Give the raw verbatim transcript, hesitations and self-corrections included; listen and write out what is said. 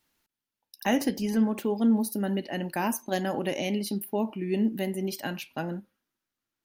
Alte Dieselmotoren musste man mit einem Gasbrenner oder Ähnlichem vorglühen, wenn sie nicht ansprangen.